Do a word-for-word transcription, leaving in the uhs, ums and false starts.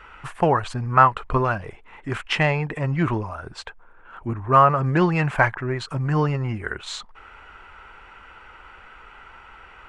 Force in Mount Pelée, if chained and utilized, would run a million factories a million years.